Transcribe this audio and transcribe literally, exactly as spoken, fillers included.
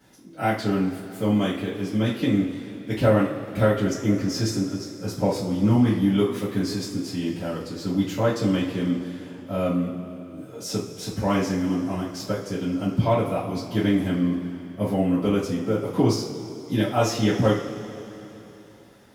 actor and filmmaker is making the character as inconsistent as, as possible. Normally you look for consistency in character, so we try to make him um, su surprising and unexpected, and, and part of that was giving him a vulnerability. But of course, you know, as he approached